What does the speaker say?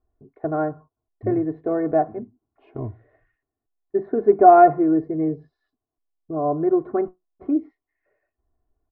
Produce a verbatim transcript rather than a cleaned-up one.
Can I tell you the story about him? Sure. This was a guy who was in his well, middle twenties.